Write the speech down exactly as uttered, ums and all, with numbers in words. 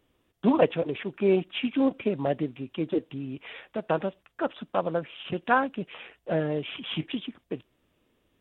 누가 전에 쉽게 치중태 마들기 계제디 다 단다 값수 따발라 시타기 십시식